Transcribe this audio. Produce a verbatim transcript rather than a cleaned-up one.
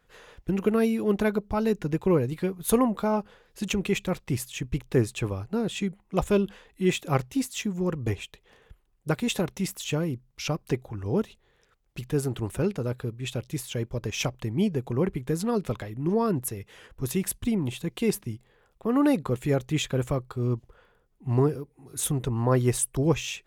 Pentru că nu ai o întreagă paletă de culori. Adică să luăm ca, să zicem că ești artist și pictezi ceva, da? Și la fel ești artist și vorbești. Dacă ești artist și ai șapte culori, pictezi într-un fel, dar dacă ești artist și ai poate șapte mii de culori, pictezi în alt fel, că ai nuanțe, poți să exprimi niște chestii. Acum nu neg că ar fi artiști care fac, uh, mă, sunt maestuoși